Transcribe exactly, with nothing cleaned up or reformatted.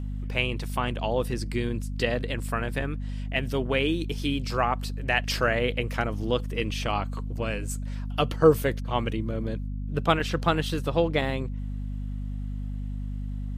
Payne to find all of his goons dead in front of him, and the way he dropped that tray and kind of looked in shock was a perfect comedy moment. The Punisher punishes the whole gang.